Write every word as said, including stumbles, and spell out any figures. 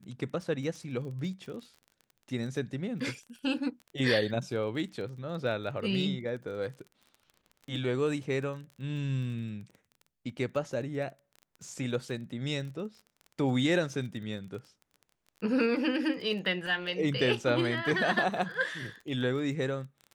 ¿y qué pasaría si los bichos tienen sentimientos? Y de ahí nació Bichos, ¿no? O sea, las Sí. hormigas y todo esto. Y luego dijeron, "Mm, ¿y qué pasaría si los sentimientos tuvieran sentimientos? Intensamente. Intensamente. Y luego dijeron,